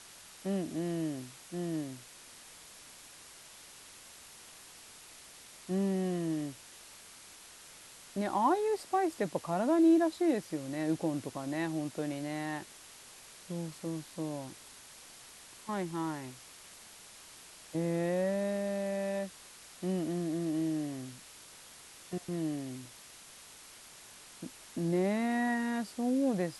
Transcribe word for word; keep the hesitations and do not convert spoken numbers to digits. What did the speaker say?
うんうんうんうん。ね、ああいうスパイスってやっぱ体にいいらしいですよね。ウコンとかね、本当にね。そうそうそう。はいはい。えー。うんうんうんうん。うん。ねえ、そうで